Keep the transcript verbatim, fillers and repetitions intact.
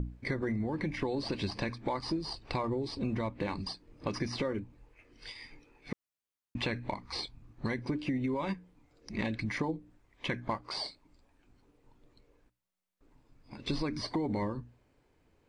covering more controls such as text boxes, toggles, and drop-downs. Let's get started. Checkbox. Right-click your U I, add control, checkbox. Just like the scroll bar,